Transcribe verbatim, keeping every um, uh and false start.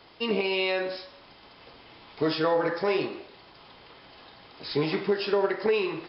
Clean hands. Push it over to clean. As soon as you push it over to clean,